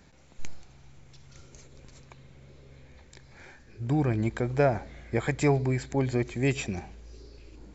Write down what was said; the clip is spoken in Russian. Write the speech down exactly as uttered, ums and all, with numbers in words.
дура никогда я хотел бы использовать вечно